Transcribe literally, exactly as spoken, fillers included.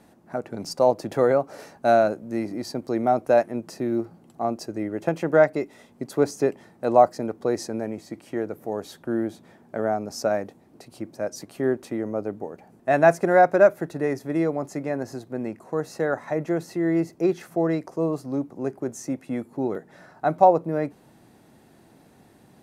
how to install tutorial. Uh, the, you simply mount that into onto the retention bracket, you twist it, it locks into place, and then you secure the four screws around the side to keep that secured to your motherboard. And that's going to wrap it up for today's video. Once again, this has been the Corsair Hydro Series H forty Closed Loop Liquid C P U Cooler. I'm Paul with Newegg.